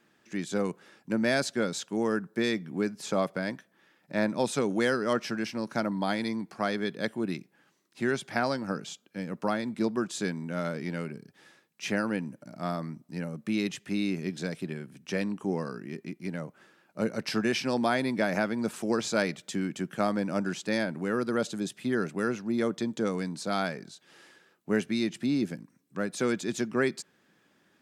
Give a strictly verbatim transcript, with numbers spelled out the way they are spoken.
So Nemaska scored big with SoftBank. And also, where are traditional kind of mining private equity? Here's Pallinghurst, you know, Brian Gilbertson, uh, you know, chairman, um, you know, B H P executive, Gencor, you, you know, a, a traditional mining guy having the foresight to to come and understand. Where are the rest of his peers? Where's Rio Tinto in size? Where's B H P even? Right. So it's it's a great.